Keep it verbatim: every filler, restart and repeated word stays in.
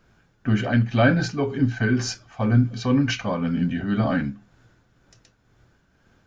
Durch ein kleines Loch im Fels fallen Sonnenstrahlen in die Höhle ein.